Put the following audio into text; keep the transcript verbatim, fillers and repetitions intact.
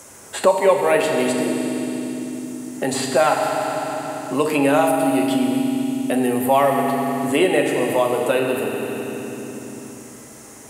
Stop your operation, Houston, and start looking after your kiwi and the environment, their natural environment they live in.